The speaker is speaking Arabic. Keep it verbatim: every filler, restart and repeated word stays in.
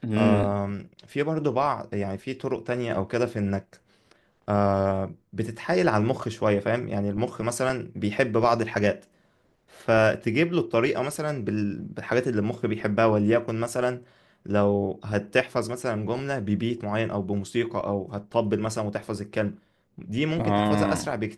امم. آم، في برضو بعض، يعني في طرق تانية او كده، في انك آه، بتتحايل على المخ شوية، فاهم؟ يعني المخ مثلا بيحب بعض الحاجات، فتجيب له الطريقة مثلا بال- بالحاجات اللي المخ بيحبها. وليكن مثلا لو هتحفظ مثلا جملة ببيت معين أو بموسيقى، أو هتطبل مثلا وتحفظ الكلمة دي، ممكن تحفظها اه. أسرع